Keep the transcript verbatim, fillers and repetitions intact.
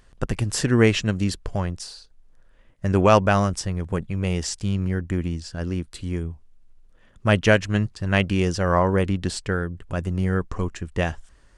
But the consideration of these points and the well-balancing of what you may esteem your duties I leave to you. My judgment and ideas are already disturbed by the near approach of death.